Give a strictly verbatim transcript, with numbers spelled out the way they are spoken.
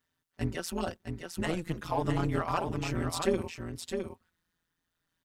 And guess what? And guess what? Now you can call them on your auto insurance too.